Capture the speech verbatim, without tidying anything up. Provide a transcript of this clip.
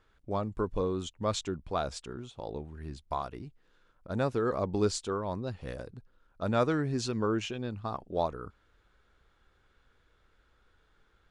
One proposed mustard plasters all over his body, another a blister on the head, another his immersion in hot water.